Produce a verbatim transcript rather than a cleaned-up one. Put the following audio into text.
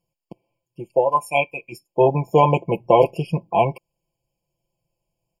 Die Vorderseite ist bogenförmig mit deutlichen Einkerbungen.